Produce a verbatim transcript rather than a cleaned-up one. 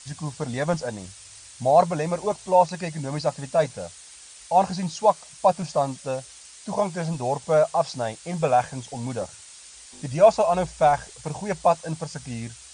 risiko vir lewens in nie, maar belemmer ook plaaslike ekonomiese aktiwiteite, aangesien swak padtoestande, toegang tussen dorpe afsny en beleggings ontmoedig. Die D A sal aanhou veg vir goeie padinfrastruktuur